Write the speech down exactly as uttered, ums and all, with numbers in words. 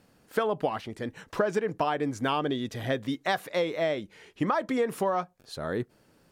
Philip Washington, President Biden's nominee to head the F A A. He might be in for a, sorry,